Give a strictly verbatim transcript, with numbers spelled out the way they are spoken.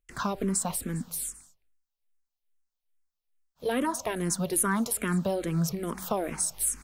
Carbon assessments. LiDAR scanners were designed to scan buildings, not forests.